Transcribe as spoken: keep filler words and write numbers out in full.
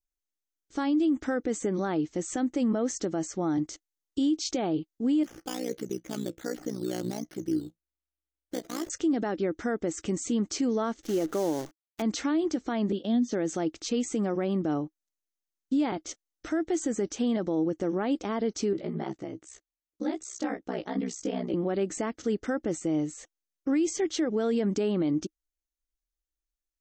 Finding purpose in life is something most of us want. Each day, we aspire to become the person we are meant to be. But asking about your purpose can seem too lofty a goal, and trying to find the answer is like chasing a rainbow. Yet, purpose is attainable with the right attitude and methods. Let's start by understanding what exactly purpose is. Researcher William Damon